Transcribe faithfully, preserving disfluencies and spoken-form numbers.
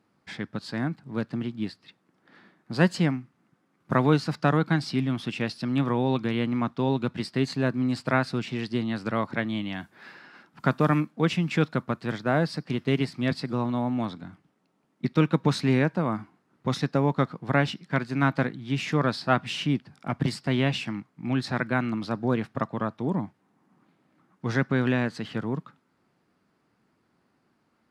пациент в этом регистре. Затем проводится второй консилиум с участием невролога, реаниматолога, представителя администрации учреждения здравоохранения, в котором очень четко подтверждаются критерии смерти головного мозга. И только после этого, после того, как врач-координатор еще раз сообщит о предстоящем мультиорганном заборе в прокуратуру, уже появляется хирург